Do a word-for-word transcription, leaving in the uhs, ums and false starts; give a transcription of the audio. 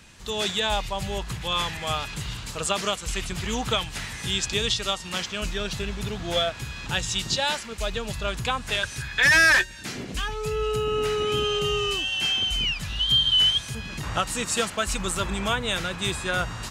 То я помог вам разобраться с этим трюком, и в следующий раз мы начнем делать что-нибудь другое. А сейчас мы пойдем устраивать контент. Эй! Отцы, всем спасибо за внимание. Надеюсь, я